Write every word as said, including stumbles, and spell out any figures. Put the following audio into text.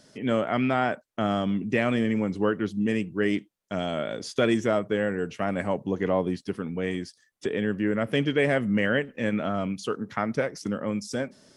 you know, I'm not um, downing anyone's work. There's many great uh, studies out there that are trying to help look at all these different ways to interview. And I think that they have merit in um, certain contexts in their own sense.